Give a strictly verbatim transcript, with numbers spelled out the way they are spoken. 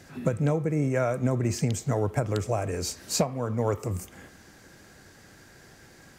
But nobody, uh, nobody seems to know where Peddler's Lat is, somewhere north of